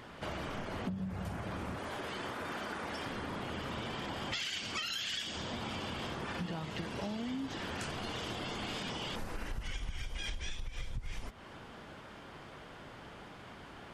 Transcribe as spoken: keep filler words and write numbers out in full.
Doctor Old.